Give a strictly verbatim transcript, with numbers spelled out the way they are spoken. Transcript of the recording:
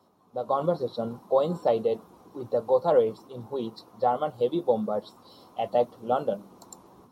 The conversation coincided with the Gotha raids in which German heavy bombers attacked London.